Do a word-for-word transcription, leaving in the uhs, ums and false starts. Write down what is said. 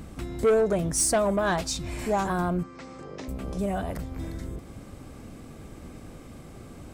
building so much. Yeah. Um, you know.